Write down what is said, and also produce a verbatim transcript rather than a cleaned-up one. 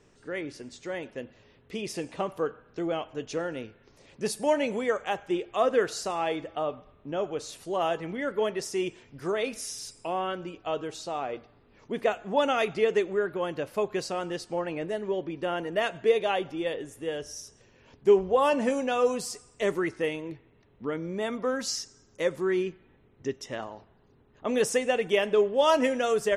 grace and strength and peace and comfort throughout the journey. This morning we are at the other side of Noah's flood, and we are going to see grace on the other side. We've got one idea that we're going to focus on this morning, and then we'll be done. And that big idea is this: the one who knows everything remembers every detail. I'm going to say that again. The one who knows